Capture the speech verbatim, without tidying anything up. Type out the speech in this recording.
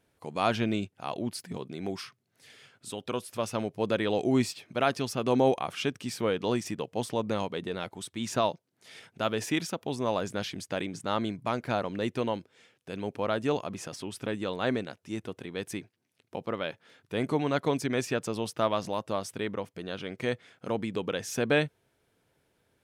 ako vážený a úctyhodný muž. Z otroctva sa mu podarilo ujsť, vrátil sa domov a všetky svoje dlhy si do posledného bedenáku spísal. Davesir sa poznal aj s našim starým známym bankárom Nathanom. Ten mu poradil, aby sa sústredil najmä na tieto tri veci. Poprvé, ten, komu na konci mesiaca zostáva zlato a striebro v peňaženke, robí dobre sebe